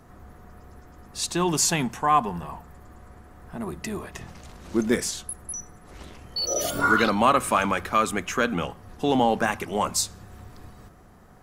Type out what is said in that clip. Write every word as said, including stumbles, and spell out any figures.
Still the same problem, though. How do we do it? With this. We're gonna modify my cosmic treadmill. Pull them all back at once.